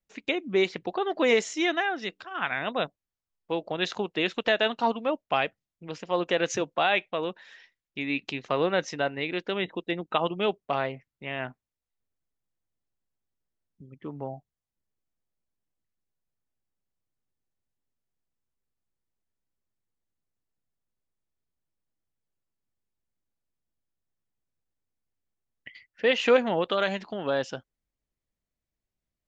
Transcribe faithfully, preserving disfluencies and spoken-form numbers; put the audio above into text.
Fiquei besta, porque eu não conhecia, né? Eu disse, caramba. Pô, quando eu escutei, eu escutei até no carro do meu pai. Você falou que era seu pai que falou, que, que falou na Cidade Negra, eu também escutei no carro do meu pai. É, muito bom. Fechou, irmão. Outra hora a gente conversa.